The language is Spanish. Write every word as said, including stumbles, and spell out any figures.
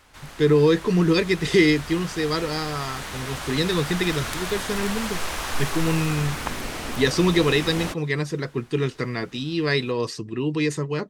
Pero es como un lugar que, te, que uno se va a- como construyendo con gente que tampoco calza en el mundo. Es como un... Y asumo que por ahí también como que nacen las culturas alternativas y los subgrupos y esas weas.